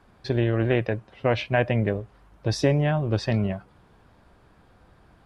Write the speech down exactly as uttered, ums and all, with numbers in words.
Closely related thrush nightingale, Leucaena leucaena.